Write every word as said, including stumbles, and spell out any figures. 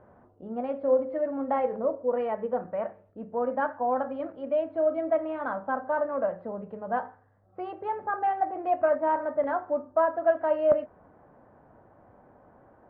ഇങ്ങനെ ചോദിച്ചവരുമുണ്ടായിരുന്നു കുറെ അധികം പേർ. ഇപ്പോഴിതാ കോടതിയും ഇതേ ചോദ്യം തന്നെയാണ് സർക്കാരിനോട് ചോദിക്കുന്നത്. സി പി എം സമ്മേളനത്തിന്റെ പ്രചാരണത്തിന് ഫുട്പാത്തുകൾ കയ്യേറി